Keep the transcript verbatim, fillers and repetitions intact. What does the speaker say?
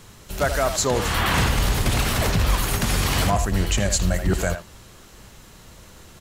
Back up, soldier. I'm offering you a chance to make your family.